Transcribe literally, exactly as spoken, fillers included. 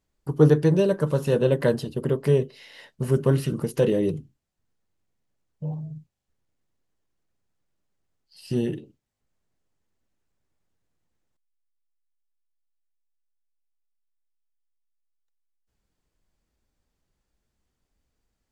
Pues depende de la capacidad de la cancha. Yo creo que un fútbol cinco estaría bien. Sí,